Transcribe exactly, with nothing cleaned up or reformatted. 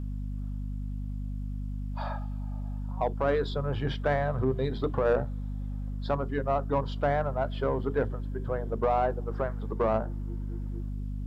I'll pray as soon as you stand. Who needs the prayer? Some of you are not going to stand, and that shows the difference between the bride and the friends of the bride.